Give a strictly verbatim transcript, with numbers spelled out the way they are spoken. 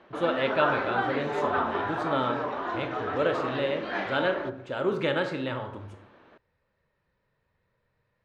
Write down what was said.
जो एकामेकां कडेन सोंसयतूच ना हें खबर आशिल्लें जाल्यार उपचारूच घेनाशिल्लें हांव तुमचो.